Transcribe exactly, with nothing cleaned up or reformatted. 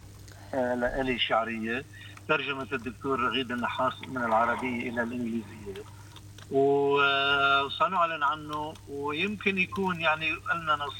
لآلي الشعرية، ترجمة الدكتور رغيد النحاس من العربية إلى الإنجليزية، وصنعلن عنه، ويمكن يكون يعني قلنا نص